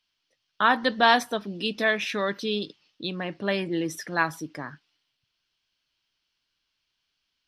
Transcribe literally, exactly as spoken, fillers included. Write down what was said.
Add the best of Guitar Shorty in my playlist Classica.